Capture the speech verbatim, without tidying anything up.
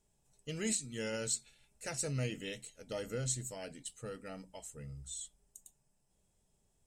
In recent years, Katamavik has diversified its program offerings.